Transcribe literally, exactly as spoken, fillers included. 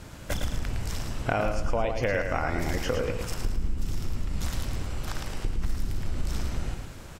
That was quite terrifying, actually.